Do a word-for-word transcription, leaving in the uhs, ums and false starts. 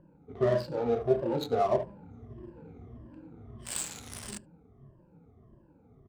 Press and I'm going to open this valve.